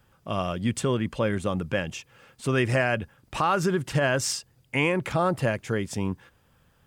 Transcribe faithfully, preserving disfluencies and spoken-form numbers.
uh, utility players on the bench. So they've had positive tests and contact tracing.